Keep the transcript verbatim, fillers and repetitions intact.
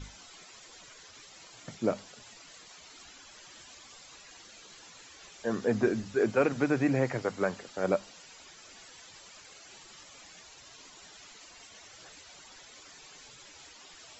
لا. أم- الد- الد- الدار البيضاء دي اللي هي كازابلانكا، فلا.